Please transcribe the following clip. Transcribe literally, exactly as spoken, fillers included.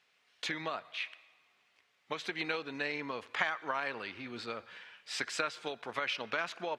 too much. Most of you know the name of Pat Riley. He was a successful professional basketball